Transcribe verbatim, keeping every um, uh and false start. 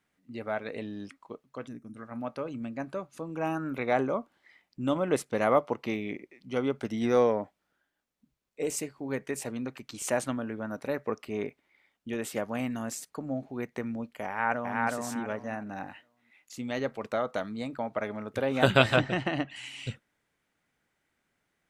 llevar el co- coche de control remoto y me encantó. Fue un gran regalo. No me lo esperaba porque yo había pedido ese juguete sabiendo que quizás no me lo iban a traer porque yo decía, bueno, es como un juguete muy caro, no sé si vayan a, si me haya portado tan bien como para que me lo traigan.